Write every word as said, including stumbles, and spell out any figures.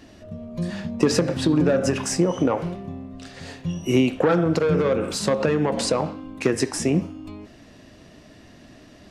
Ter sempre a possibilidade de dizer que sim ou que não. E quando um treinador só tem uma opção, quer dizer que sim,